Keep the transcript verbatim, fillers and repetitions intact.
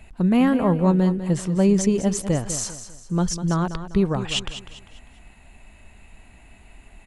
A man or woman as lazy as this must not be rushed.